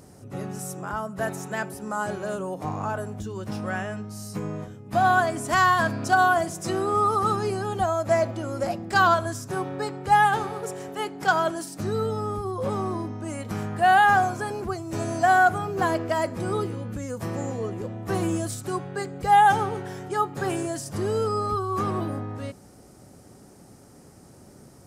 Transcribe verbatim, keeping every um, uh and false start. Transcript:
Gives a smile that snaps my little heart into a trance. Boys have toys too, you know they do. They call us stupid girls, they call us stupid girls. And when you love them like I do, you'll be a fool. You'll be a stupid girl, you'll be a stupid